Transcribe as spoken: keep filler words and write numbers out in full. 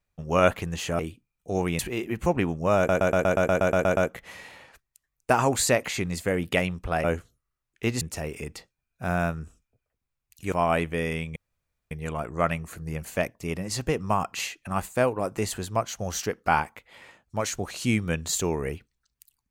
work in the show. Orient, it, it probably wouldn't work. That whole section is very gameplay. It is orientated. Um, you're surviving and you're like running from the infected, and it's a bit much. And I felt like this was much more stripped back, much more human story.